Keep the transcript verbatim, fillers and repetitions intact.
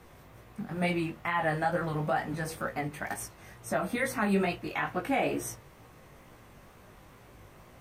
maybe add another little button just for interest. So here's how you make the appliques.